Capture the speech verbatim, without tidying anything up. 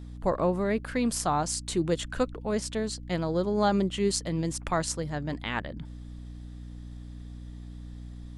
Pour over a cream sauce to which cooked oysters and a little lemon juice and minced parsley have been added.